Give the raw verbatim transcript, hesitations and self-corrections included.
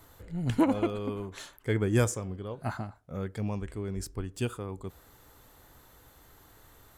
Когда я сам играл, команда КВН из политеха,